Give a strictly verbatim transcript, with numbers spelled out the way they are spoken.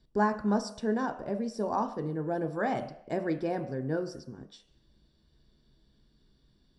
Black must turn up every so often in a run of red. Every gambler knows as much.